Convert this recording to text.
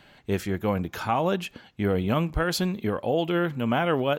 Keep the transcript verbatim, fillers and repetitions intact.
If you're going to college, you're a young person, you're older, no matter what,